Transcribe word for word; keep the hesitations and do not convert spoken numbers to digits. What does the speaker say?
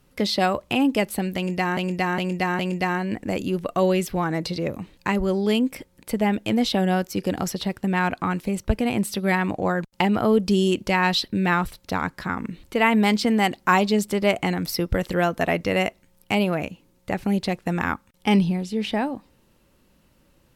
a show and get something done, done, done, done that you've always wanted to do. I will link to them in the show notes. You can also check them out on Facebook and Instagram or mod dash mouth dot com. Did I mention that I just did it and I'm super thrilled that I did it? Anyway, definitely check them out. And here's your show.